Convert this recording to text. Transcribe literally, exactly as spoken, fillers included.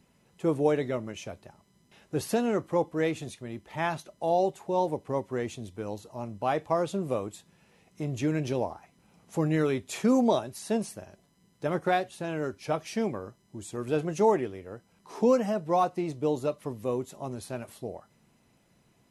to avoid a government shutdown. The Senate Appropriations Committee passed all twelve appropriations bills on bipartisan votes in June and July. For nearly two months since then, Democrat Senator Chuck Schumer, who serves as Majority Leader, could have brought these bills up for votes on the Senate floor.